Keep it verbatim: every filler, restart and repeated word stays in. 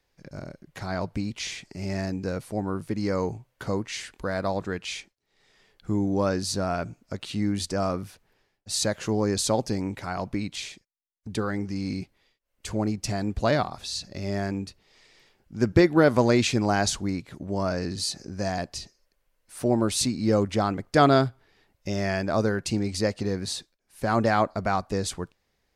uh, Kyle Beach and uh, former video coach Brad Aldrich, who was uh, accused of sexually assaulting Kyle Beach during the twenty ten playoffs. And the big revelation last week was that former C E O John McDonough and other team executives found out about this, were